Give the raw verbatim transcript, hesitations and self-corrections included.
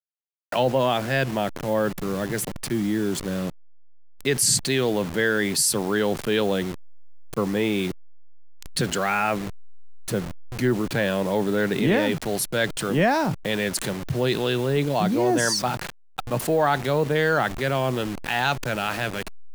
although I've had my card for, I guess, like two years now, it's still a very surreal feeling for me to drive to Goobertown over there to N E A yeah. Full Spectrum. Yeah. And it's completely legal. I yes. go in there and buy. Before I go there, I get on an app and I have a